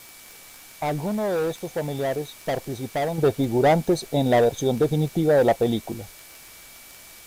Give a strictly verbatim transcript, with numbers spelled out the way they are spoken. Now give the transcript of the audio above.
Algunos de estos familiares participaron de figurantes en la versión definitiva de la película.